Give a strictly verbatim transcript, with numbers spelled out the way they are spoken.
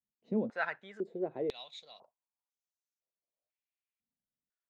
其实我这还第一次吃在海底捞吃到的。